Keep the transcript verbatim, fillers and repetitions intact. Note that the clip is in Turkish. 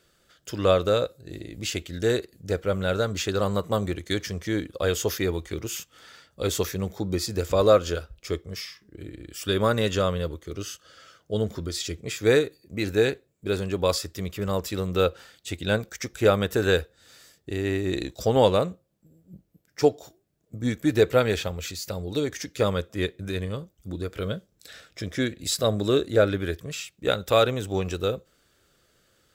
turlarda bir şekilde depremlerden bir şeyler anlatmam gerekiyor. Çünkü Ayasofya'ya bakıyoruz. Ayasofya'nın kubbesi defalarca çökmüş. Süleymaniye Camii'ne bakıyoruz. Onun kubbesi çekmiş ve bir de biraz önce bahsettiğim iki bin altı yılında çekilen Küçük Kıyamet'e de e, konu alan çok büyük bir deprem yaşanmış İstanbul'da ve Küçük Kıyamet diye deniyor bu depreme. Çünkü İstanbul'u yerle bir etmiş. Yani tarihimiz boyunca da